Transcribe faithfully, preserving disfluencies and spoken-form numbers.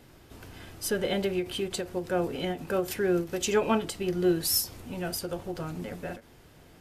So the end of your Q-tip will go in, go through, but you don't want it to be loose, you know, so they'll hold on there better.